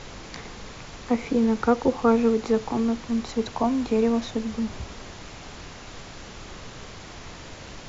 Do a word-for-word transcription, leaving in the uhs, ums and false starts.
афина как ухаживать за комнатным цветком дерево судьбы